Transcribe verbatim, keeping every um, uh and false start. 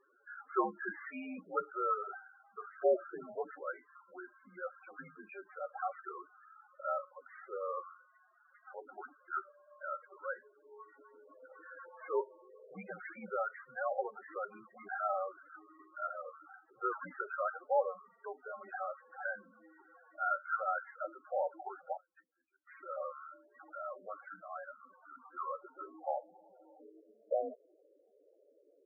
So to see what the the full thing looks like with the uh, three-digit uh, passcode, uh, let's uh, flip over here uh, to the right. So we can see that now all of a sudden we have uh, the reset track at the bottom, so then we have ten uh, tracks at the top corresponding to uh, uh, one through nine and zero at the very top. All